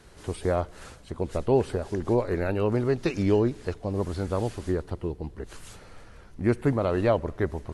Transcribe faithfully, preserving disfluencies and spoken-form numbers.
Esto se, ha, se contrató, se adjudicó en el año dos mil veinte y hoy es cuando lo presentamos porque ya está todo completo. Yo estoy maravillado, ¿por qué? Pues